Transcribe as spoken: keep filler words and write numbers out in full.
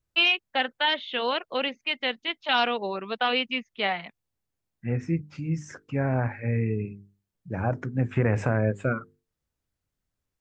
ये करता शोर और इसके चर्चे चारों ओर, बताओ ये चीज क्या है। ऐसी चीज क्या है? यार तुमने फिर ऐसा ऐसा